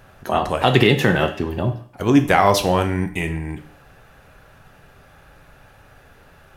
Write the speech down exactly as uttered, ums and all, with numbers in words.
Go wow. and play. How'd the game turn out? Do we know? I believe Dallas won in